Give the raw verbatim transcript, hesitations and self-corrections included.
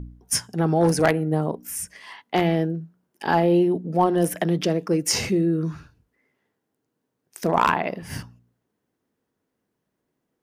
and I'm always writing notes. And I want us energetically to thrive.